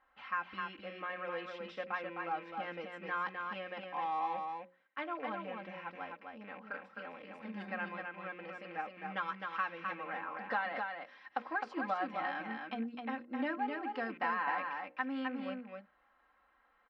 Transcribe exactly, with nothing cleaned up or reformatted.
happy, happy in my relationship. I love him. It's not him at all. I don't want him to have, like, you know, hurt feelings. And think that I'm, like, reminiscing about not having him around. Got it. Got it. Of course you love him. And nobody would go back. I mean,